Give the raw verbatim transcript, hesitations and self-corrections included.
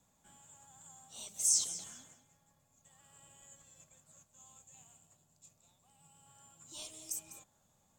حفظ شدم. یه روز